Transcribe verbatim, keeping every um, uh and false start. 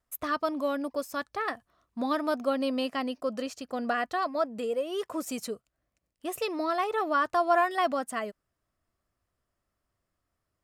स्थापन गर्नुको सट्टा मर्मत गर्ने मेकानिकको दृष्टिकोणबाट म धेरै खुसी छु। यसले मलाई र वातावरणलाई बचायो।